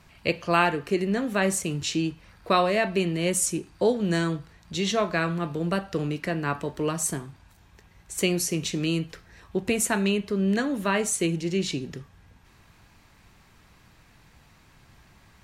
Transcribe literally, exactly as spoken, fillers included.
É claro que ele não vai sentir qual é a benesse ou não de jogar uma bomba atômica na população. Sem o sentimento, o pensamento não vai ser dirigido.